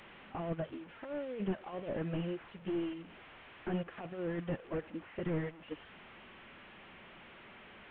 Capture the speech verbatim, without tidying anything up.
all that you've heard, all that remains to be uncovered or considered, just